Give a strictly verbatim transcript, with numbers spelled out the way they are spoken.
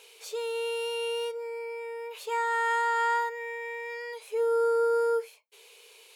新山